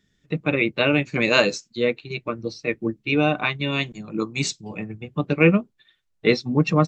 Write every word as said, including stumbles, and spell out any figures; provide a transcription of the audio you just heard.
Es para evitar enfermedades, ya que cuando se cultiva año a año lo mismo en el mismo terreno, es mucho más